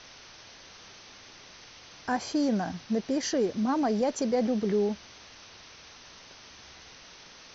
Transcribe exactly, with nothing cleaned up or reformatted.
афина напиши мама я тебя люблю